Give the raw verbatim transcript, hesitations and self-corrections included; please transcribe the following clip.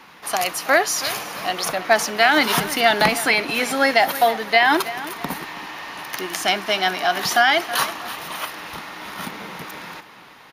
Sides first. I'm just going to press them down, and you can see how nicely and easily that folded down. Do the same thing on the other side.